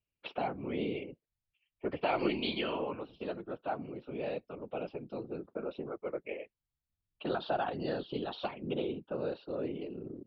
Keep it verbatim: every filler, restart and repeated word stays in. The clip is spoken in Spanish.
Estaba muy, creo que estaba muy niño, no sé si la película estaba muy subida de tono para ese entonces, pero sí me acuerdo que, que las arañas y la sangre y todo eso y el,